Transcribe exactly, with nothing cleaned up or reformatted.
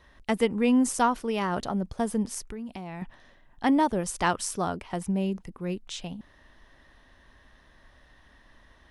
As it rings softly out on the pleasant spring air, another stout slug has made the great change.